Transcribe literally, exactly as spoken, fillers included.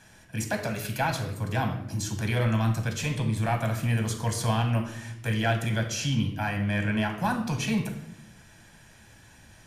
Rispetto all'efficacia, ricordiamo, in superiore al novanta per cento misurata alla fine dello scorso anno per gli altri vaccini a emme erre enne a, quanto c'entra?